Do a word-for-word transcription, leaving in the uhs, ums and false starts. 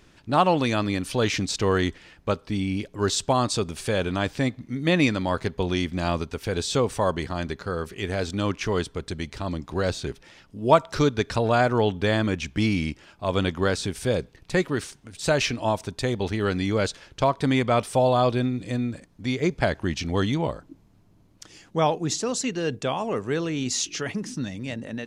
not only on the inflation story, but the response of the Fed. And I think many in the market believe now that the Fed is so far behind the curve, it has no choice but to become aggressive. What could the collateral damage be of an aggressive Fed? Take recession off the table here in the U S. Talk to me about fallout in, in the APAC region where you are. Well, we still see the dollar really strengthening, and, and it